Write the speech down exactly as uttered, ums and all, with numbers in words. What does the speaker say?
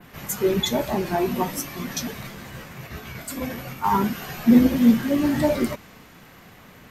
screenshot and write one screenshot. So um, when we implemented it